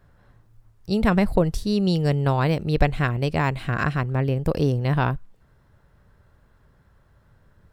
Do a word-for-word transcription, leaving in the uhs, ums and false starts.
ยิ่งทำให้คนที่มีเงินน้อยเนี่ยมีปัญหาในการหาอาหารมาเลี้ยงตัวเองนะคะ